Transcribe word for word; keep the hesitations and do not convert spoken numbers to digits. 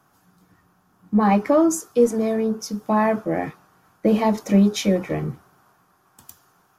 Michaels is married to Barbara; they have three children.